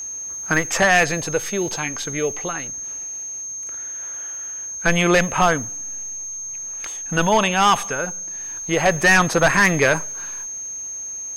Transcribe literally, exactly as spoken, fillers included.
and it tears into the fuel tanks of your plane. And you limp home. And the morning after, you head down to the hangar